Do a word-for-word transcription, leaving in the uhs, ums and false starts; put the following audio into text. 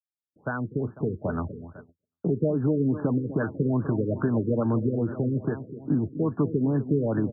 Santo Stefano. E poi i giovani chiamati al fronte della prima guerra mondiale senza il sottotenente Eric